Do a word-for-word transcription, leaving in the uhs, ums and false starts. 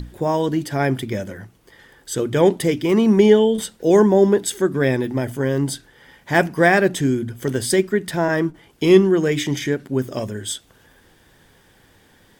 quality time together. So don't take any meals or moments for granted, my friends. Have gratitude for the sacred time in relationship with others.